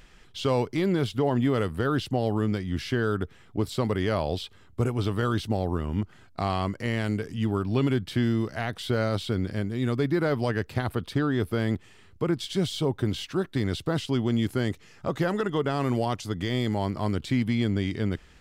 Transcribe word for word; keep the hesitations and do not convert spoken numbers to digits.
So in this dorm, you had a very small room that you shared with somebody else, but it was a very small room, um, and you were limited to access, and, and, you know, they did have like a cafeteria thing, but it's just so constricting, especially when you think, okay, I'm going to go down and watch the game on, on the T V in the, in the,